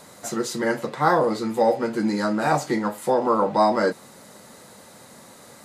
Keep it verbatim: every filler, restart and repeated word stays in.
Ambassador Samantha Power's involvement in the unmasking of former Obama